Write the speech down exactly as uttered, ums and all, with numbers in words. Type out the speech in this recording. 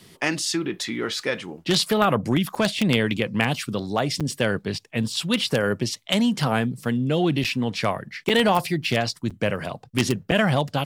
and suited to your schedule. Just fill out a brief questionnaire to get matched with a licensed therapist and switch therapists anytime for no additional charge. Get it off your chest with BetterHelp. Visit better help dot